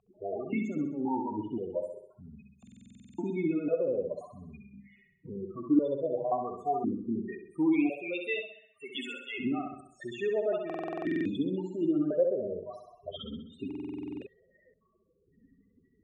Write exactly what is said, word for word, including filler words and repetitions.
おじいちゃんの方が浮かぶ人がいます。そういう理由だと思います。拡大のほぼ半分、そういうのを含めて、そういうのを含めて、脊髄が世襲型という非常に低いんじゃないかと思います。確かに。